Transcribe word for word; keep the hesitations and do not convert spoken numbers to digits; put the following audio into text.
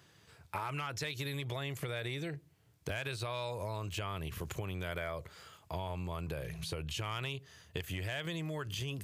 I'm not taking any blame for that either. That is all on Johnny for pointing that out on Monday. So, Johnny, if you have any more jinx